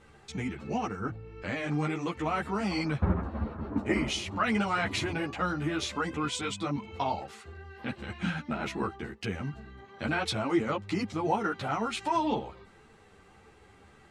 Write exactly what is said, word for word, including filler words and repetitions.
needed water, and when it looked like rain, he sprang into action and turned his sprinkler system off. Nice work there, Tim. And that's how he helped keep the water towers full.